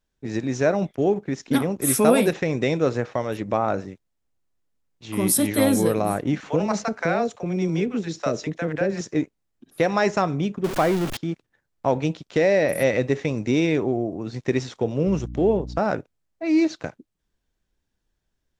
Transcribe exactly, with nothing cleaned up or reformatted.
Eles, eles eram um povo que eles queriam. Não, eles estavam foi. defendendo as reformas de base de, Com de João certeza. Goulart. E foram massacrados como inimigos do Estado. Assim, que, na verdade, eles, ele quer mais amigo do país do que alguém que quer é, é defender o- os interesses comuns do povo, sabe? É isso, cara.